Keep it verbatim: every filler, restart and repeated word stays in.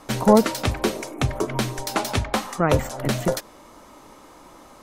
Court price at six